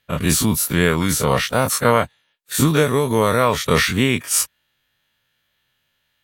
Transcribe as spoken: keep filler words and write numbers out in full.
а присутствие лысого штатского всю дорогу орал, что Швейкс